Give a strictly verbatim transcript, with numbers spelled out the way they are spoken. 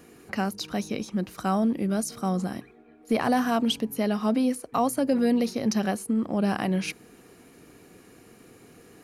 Im Podcast spreche ich mit Frauen übers Frausein. Sie alle haben spezielle Hobbys, außergewöhnliche Interessen oder eine